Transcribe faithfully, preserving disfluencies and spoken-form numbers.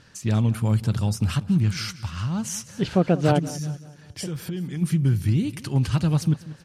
Jan und für euch da draußen, hatten wir Spaß? Ich wollte gerade sagen. Dieser, dieser Film irgendwie bewegt und hat er was mit